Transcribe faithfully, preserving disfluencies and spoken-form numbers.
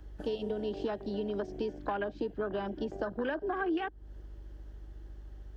के इंडोनेशिया की university scholarship programme की सहूलत मुहैया